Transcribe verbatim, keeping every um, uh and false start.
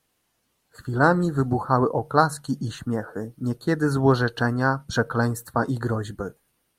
"Chwilami wybuchały oklaski i śmiechy, niekiedy złorzeczenia, przekleństwa i groźby."